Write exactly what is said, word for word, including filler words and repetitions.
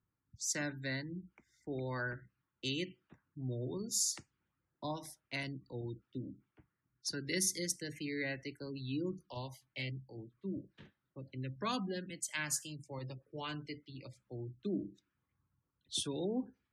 seven four eight moles of N O two. So this is the theoretical yield of N O two. But in the problem, it's asking for the quantity of O two. So